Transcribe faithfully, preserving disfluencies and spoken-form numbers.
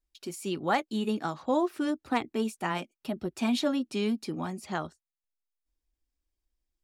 to see what eating a whole food plant-based diet can potentially do to one's health.